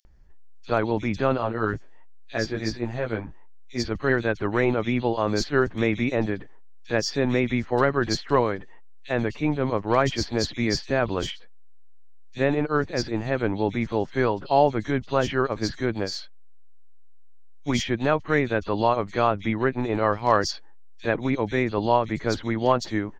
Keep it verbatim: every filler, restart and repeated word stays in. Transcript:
Thy will be done on earth, as it is in heaven, is a prayer that the reign of evil on this earth may be ended, that sin may be forever destroyed, and the kingdom of righteousness be established. Then in earth as in heaven will be fulfilled all the good pleasure of his goodness. We should now pray that the law of God be written in our hearts, that we obey the law because we want to,